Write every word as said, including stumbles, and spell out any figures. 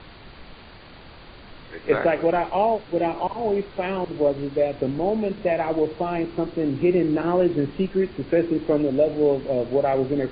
Exactly. It's like what I all what I always found was is that the moment that I would find something hidden knowledge and secrets, especially from the level of, of what I was in